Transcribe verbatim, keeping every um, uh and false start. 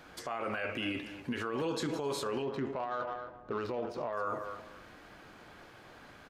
spot on that bead. And if you're a little too close or a little too far, the results are